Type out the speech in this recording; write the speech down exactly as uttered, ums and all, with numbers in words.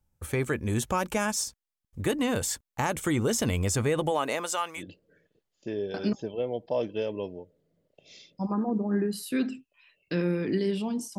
Favorite news podcasts? Good news. Ad-free listening is available on Amazon Music. C'est, euh, c'est vraiment pas agréable à voir. Normalement, dans le sud, euh, les gens ils sont